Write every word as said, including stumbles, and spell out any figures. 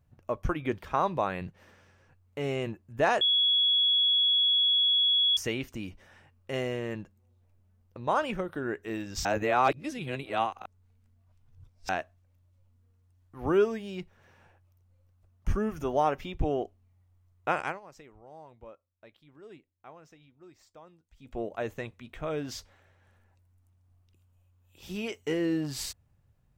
a pretty good combine, and that safety. And Amani Hooker is uh, they are using uh, really proved a lot of people. I, I don't want to say wrong, but like he really, I want to say he really stunned people. I think because he is